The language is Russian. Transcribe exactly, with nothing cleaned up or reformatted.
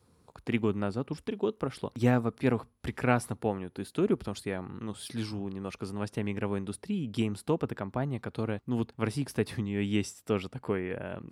три года назад, уже три года прошло. Я, во-первых, прекрасно помню эту историю, потому что я, ну, слежу немножко за новостями игровой индустрии. GameStop — это компания, которая, ну вот в России, кстати, у нее есть тоже такой э,